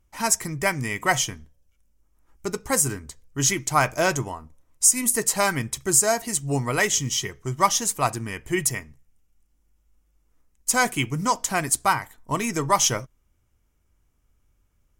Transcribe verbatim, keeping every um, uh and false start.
has condemned the aggression. But the president, Recep Tayyip Erdogan, seems determined to preserve his warm relationship with Russia's Vladimir Putin. Turkey would not turn its back on either Russia